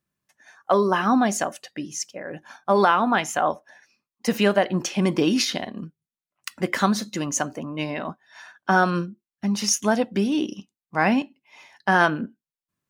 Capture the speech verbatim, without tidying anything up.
Allow myself to be scared. Allow myself to feel that intimidation that comes with doing something new. Um, and just let it be, right? Um,